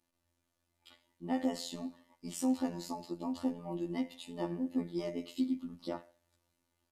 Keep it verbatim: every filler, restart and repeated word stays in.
Natation, il s'entraîne au centre d'entraînement de Neptune à Montpellier avec Philippe Lucas.